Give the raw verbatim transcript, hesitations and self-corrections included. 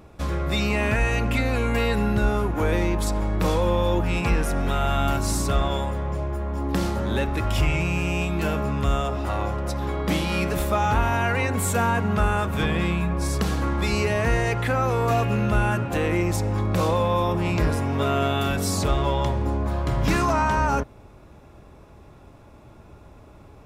The anchor in the waves, oh, he is my song. Let the king of my heart be the fire inside my veins, the echo of my days, oh, he is my song.